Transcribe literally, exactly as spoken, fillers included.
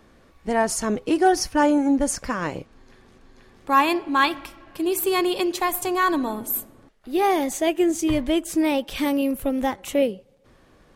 There are some eagles flying in the sky. Brian, Mike, can you see any interesting animals? Yes, I can see a big snake hanging from that tree.